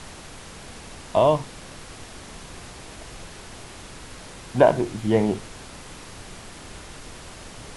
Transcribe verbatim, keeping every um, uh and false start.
اه لا ب- يعني